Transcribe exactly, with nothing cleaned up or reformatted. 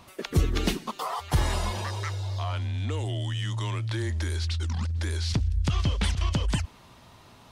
I know you're gonna dig this. This.